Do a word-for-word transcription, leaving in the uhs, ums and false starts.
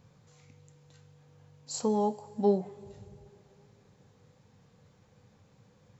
слог бу